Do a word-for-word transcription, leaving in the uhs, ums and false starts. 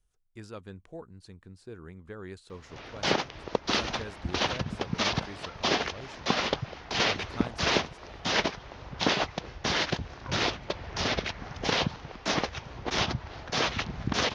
is of importance in considering various social questions, such as the effects of an increase of population and the kinds of things.